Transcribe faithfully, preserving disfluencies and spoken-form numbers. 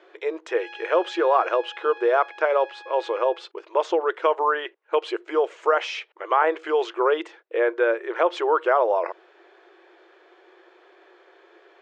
intake. It helps you a lot. It helps curb the appetite, helps also helps with muscle recovery, helps you feel fresh. My mind feels great, and uh, it helps you work out a lot.